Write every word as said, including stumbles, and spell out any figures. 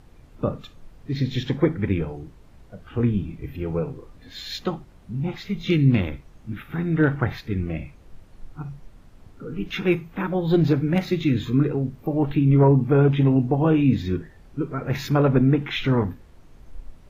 But this is just a quick video, a plea if you will, to stop messaging me and friend requesting me. I've got literally thousands of messages from little fourteen year old virginal boys who look like they smell of a mixture of